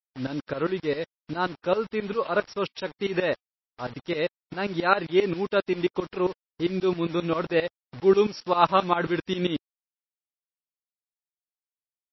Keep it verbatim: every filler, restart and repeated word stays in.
ನನ್ ಕರುಳಿಗೆ ನಾನ್ ಕಲ್ ತಿಂದ್ರೂ ಅರಗ್ಸೋಷ್ಟ್ ಶಕ್ತಿ ಇದೆ. ಅದ್ಕೆ ನಂಗ್ ಯಾರ್ ಏನ್ ಊಟ ತಿಂಡಿ ಕೊಟ್ರು ಹಿಂದು ಮುಂದು ನೋಡ್ದೆ ಗುಳುಂ ಸ್ವಾಹ ಮಾಡ್ಬಿಡ್ತೀನಿ.